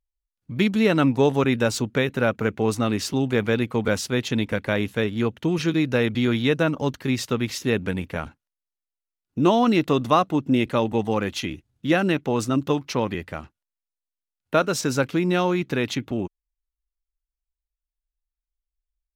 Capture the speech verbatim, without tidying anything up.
Biblija nam govori da su Petra prepoznali sluge velikoga svećenika Kaife i optužili da je bio jedan od Kristovih sljedbenika. No on je to dva put nijekao govoreći, ja ne poznam tog čovjeka. Tada se zaklinjao i treći put.